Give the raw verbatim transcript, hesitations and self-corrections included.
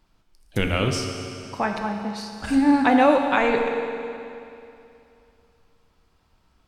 Who knows? Quite like it. Yeah. I know I